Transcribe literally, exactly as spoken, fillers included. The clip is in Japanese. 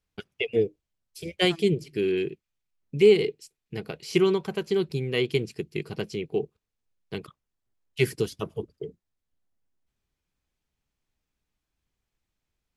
でも、近代建築で、なんか城の形の近代建築っていう形にこう、なんかシフトしたっぽくて。